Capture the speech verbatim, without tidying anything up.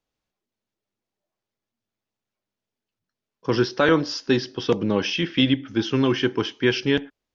"Korzystając z tej sposobności, Filip wysunął się pośpiesznie